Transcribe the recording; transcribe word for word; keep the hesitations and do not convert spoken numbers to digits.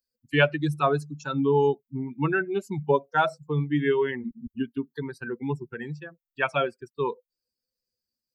Fíjate que estaba escuchando, un, bueno, no es un podcast, fue un video en YouTube que me salió como sugerencia. Ya sabes que esto